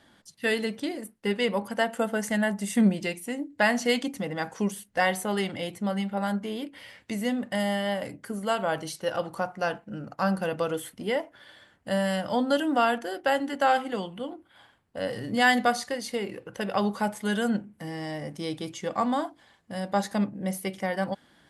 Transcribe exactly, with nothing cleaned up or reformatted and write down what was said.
Şöyle ki bebeğim, o kadar profesyonel düşünmeyeceksin. Ben şeye gitmedim ya, kurs ders alayım eğitim alayım falan değil. Bizim eee, kızlar vardı işte, avukatlar, Ankara Barosu diye. Eee, onların vardı, ben de dahil oldum. Eee, yani başka şey tabii, avukatların eee, diye geçiyor ama eee, başka mesleklerden.